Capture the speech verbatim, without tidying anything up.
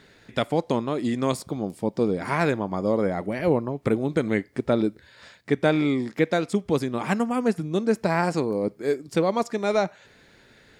esta foto, ¿no? Y no es como foto de, ah, de mamador, de a huevo, ¿no? Pregúntenme qué tal, qué tal, qué tal supo, sino, ah, no mames, ¿dónde estás? O, eh, se va más que nada